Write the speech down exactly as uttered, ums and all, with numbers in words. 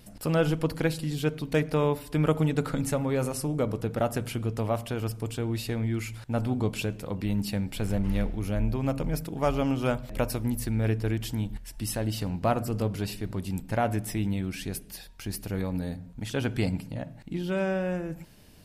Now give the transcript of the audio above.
Co należy podkreślić, że tutaj to w tym roku nie do końca moja zasługa, bo te prace przygotowawcze rozpoczęły się już na długo przed objęciem przeze mnie urzędu. Natomiast uważam, że pracownicy merytoryczni spisali się bardzo dobrze. Świebodzin tradycyjnie już jest przystrojony, myślę, że pięknie i że